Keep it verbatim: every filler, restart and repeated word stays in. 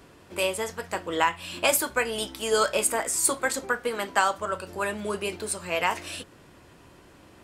Es espectacular, es súper líquido, está súper súper pigmentado, por lo que cubre muy bien tus ojeras.